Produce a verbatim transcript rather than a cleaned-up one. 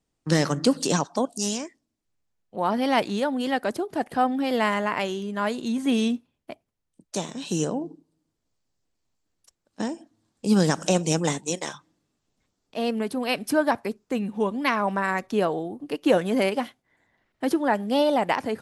Về còn chúc chị học tốt nhé. Ủa thế là ý ông nghĩ là có chúc thật không hay là lại nói ý gì? Chả hiểu. Đấy. Nhưng mà gặp em thì em làm như thế nào? Em nói chung em chưa gặp cái tình huống nào mà kiểu cái kiểu như thế cả. Nói chung là nghe là đã thấy